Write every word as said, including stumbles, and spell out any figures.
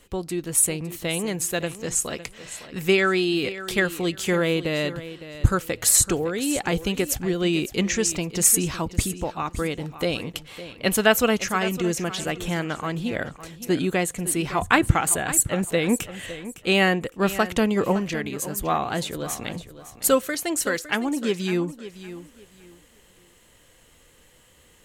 people do the same do thing the same instead thing, of this like, of this, like very, very carefully curated, curated perfect story. story. I think it's really think it's interesting really to see how to people see how operate people and think. and think. And so that's what I try and, so and do as much as I can on here, on here so that you guys can so see how I process, how I process and, think, and think and reflect and on your own journeys as well as you're listening. So first things first, I want to give you